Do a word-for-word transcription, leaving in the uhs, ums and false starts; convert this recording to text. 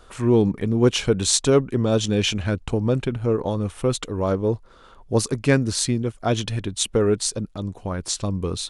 room in which her disturbed imagination had tormented her on her first arrival was again the scene of agitated spirits and unquiet slumbers.